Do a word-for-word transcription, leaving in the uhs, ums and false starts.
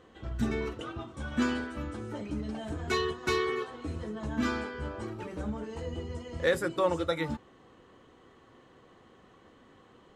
Ese tono que está aquí.